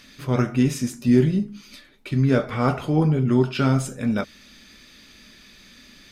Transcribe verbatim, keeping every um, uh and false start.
Forgesis diri, ke mia patro ne loĝas en la